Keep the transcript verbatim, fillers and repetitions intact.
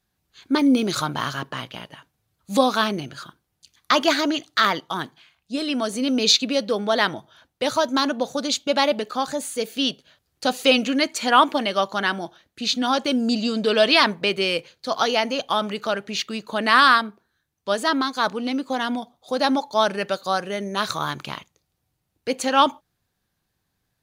من نمیخوام به عقب برگردم. واقعا نمیخوام. اگه همین الان یه لیموزین مشکی بیاد دنبالم و بخواد منو با خودش ببره به کاخ سفید تا فنجون ترامپ رو نگاه کنم و پیشنهاد میلیون دلاری هم بده تا آینده آمریکا رو پیشگویی کنم، بازم من قبول نمی کنم و خودم رو قاره به قاره نخواهم کرد. به ترامپ